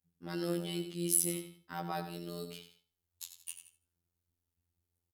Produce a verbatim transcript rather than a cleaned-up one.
mana onye nke ise agbaghị n'oge.